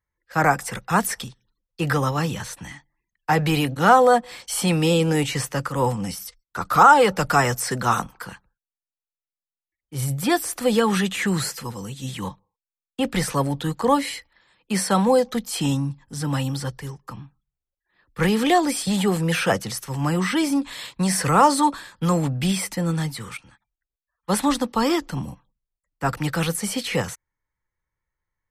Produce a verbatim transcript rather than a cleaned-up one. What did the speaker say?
Характер адский и голова ясная. Оберегала семейную чистокровность. Какая такая цыганка! С детства я уже чувствовала ее, и пресловутую кровь, и саму эту тень за моим затылком. Проявлялось ее вмешательство в мою жизнь не сразу, но убийственно надежно. Возможно, поэтому, так мне кажется сейчас,